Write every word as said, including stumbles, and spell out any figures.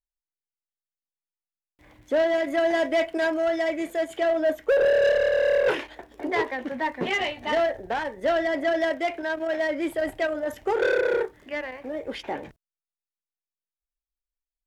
Joya, Joya, देख ना मोया विशेष क्या उलस दाकर तो दाकर जो दा Joya, Joya, देख ना मोया विशेष क्या उलस कर नहीं उष्टा